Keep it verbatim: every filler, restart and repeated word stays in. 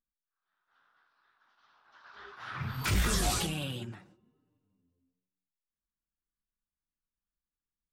Good game.